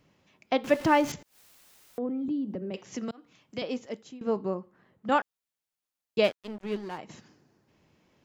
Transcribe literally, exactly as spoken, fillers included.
Advertise only the maximum that is achievable, not get in real life.